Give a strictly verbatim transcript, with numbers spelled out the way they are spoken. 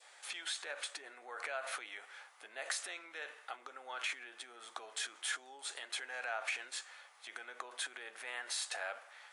few steps didn't work out for you, the next thing that I'm going to want you to do is go to Tools, Internet Options. You're going to go to the Advanced tab.